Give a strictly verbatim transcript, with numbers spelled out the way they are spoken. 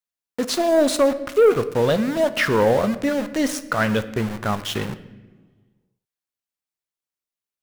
It's all so beautiful and natural until this kind of thing comes in.